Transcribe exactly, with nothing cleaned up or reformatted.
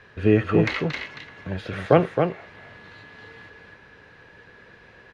vehicle. There's the front. front.